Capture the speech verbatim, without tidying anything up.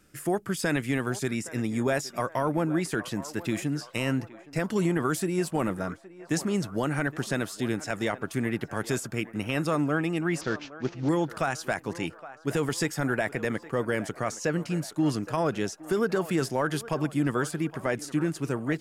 four percent of universities in the U S are R one research institutions, and Temple University is one of them. This means one hundred percent of students have the opportunity to participate in hands-on learning and research with world-class faculty. With over six hundred academic programs across seventeen schools and colleges, Philadelphia's largest public university provides students with a rich